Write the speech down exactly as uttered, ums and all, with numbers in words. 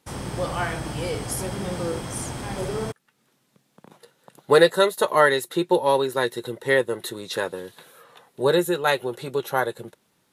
what R and B is. Rhythm and blues. When it comes to artists, people always like to compare them to each other. What is it like when people try to compare?